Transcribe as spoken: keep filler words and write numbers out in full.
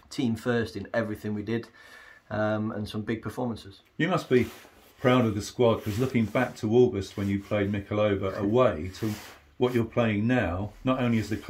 team first in everything we did, um, and some big performances. You must be proud of the squad, because looking back to August when you played Mikulova away to what you're playing now, not only as the